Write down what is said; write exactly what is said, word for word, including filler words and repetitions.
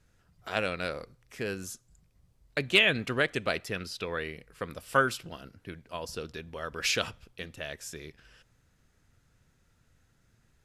I don't know, because again, directed by Tim Story from the first one, who also did Barbershop and Taxi.